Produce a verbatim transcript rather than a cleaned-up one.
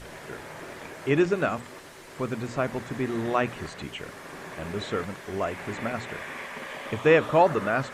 It is enough for the disciple to be like his teacher, and the servant like his master. If they have called the master